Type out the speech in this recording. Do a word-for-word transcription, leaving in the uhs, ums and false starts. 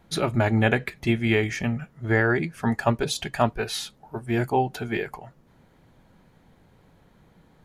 of magnetic deviation vary from compass to compass or vehicle to vehicle.